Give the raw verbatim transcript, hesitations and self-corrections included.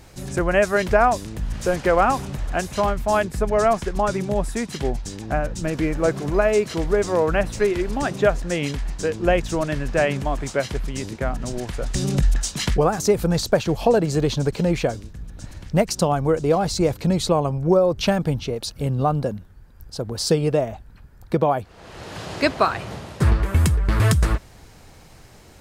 So whenever in doubt, don't go out and try and find somewhere else that might be more suitable. Uh, maybe a local lake or river or an estuary. It might just mean that later on in the day it might be better for you to go out in the water. Well, that's it from this special holidays edition of the Canoe Show. Next time we're at the I C F Canoe Slalom World Championships in London. So we'll see you there. Goodbye. Goodbye.